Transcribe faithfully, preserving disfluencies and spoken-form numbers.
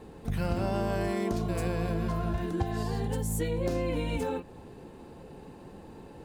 kindness. Let us see your